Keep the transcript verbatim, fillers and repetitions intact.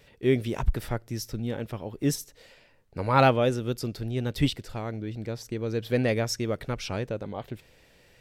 irgendwie abgefuckt dieses Turnier einfach auch ist. Normalerweise wird so ein Turnier natürlich getragen durch einen Gastgeber, selbst wenn der Gastgeber knapp scheitert am Achtelfinale.